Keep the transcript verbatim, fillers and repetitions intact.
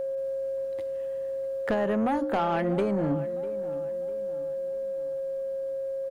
कर्मकांडिन